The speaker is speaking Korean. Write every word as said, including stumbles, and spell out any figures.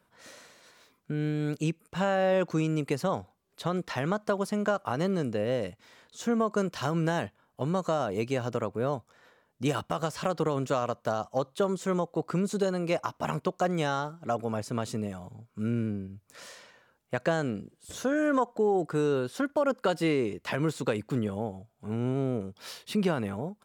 음, 이팔구이 님께서 전 닮았다고 생각 안 했는데 술 먹은 다음 날 엄마가 얘기하더라고요. 네 아빠가 살아 돌아온 줄 알았다. 어쩜 술 먹고 금수되는 게 아빠랑 똑같냐? 라고 말씀하시네요. 음, 약간 술 먹고 그 술버릇까지 닮을 수가 있군요. 음, 신기하네요.